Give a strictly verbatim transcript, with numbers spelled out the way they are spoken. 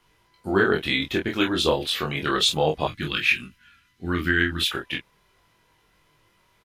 Rarity typically results from either a small population or a very restricted